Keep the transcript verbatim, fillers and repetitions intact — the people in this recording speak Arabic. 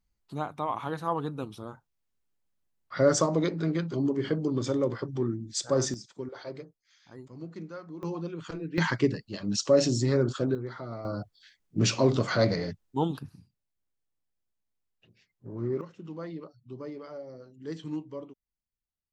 لا طبعا حاجه صعبه جدا بصراحه. حاجه صعبه جدا جدا. هم بيحبوا المسله وبيحبوا فعلا. السبايسز في كل حاجه. ايوه. فممكن ده بيقول هو ده اللي بيخلي الريحه كده، يعني السبايسز دي هي اللي بتخلي الريحه مش الطف حاجه يعني. ممكن. ورحت دبي بقى. دبي بقى لقيت هنود برضو